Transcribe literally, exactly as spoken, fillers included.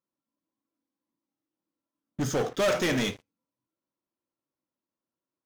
Mi fog történni?